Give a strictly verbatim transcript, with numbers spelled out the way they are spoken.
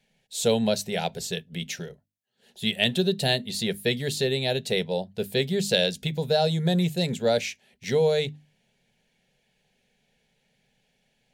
so must the opposite be true. So you enter the tent, you see a figure sitting at a table. The figure says, people value many things, Rush. Joy,